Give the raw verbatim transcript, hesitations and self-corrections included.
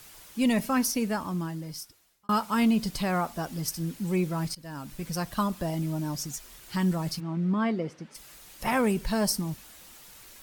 you know, if I see that on my list, I, I need to tear up that list and rewrite it out, because I can't bear anyone else's handwriting on my list. It's very personal.